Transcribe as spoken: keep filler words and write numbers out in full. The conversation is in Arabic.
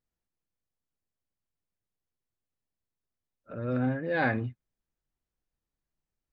آه، يعني